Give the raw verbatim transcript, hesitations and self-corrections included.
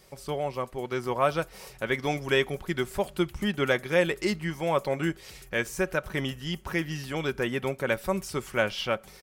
orange hein, pour des orages, avec donc, vous l'avez compris, de fortes pluies, de la grêle et du vent attendus euh, cet après-midi. Prévision détaillée donc à la fin de ce flash.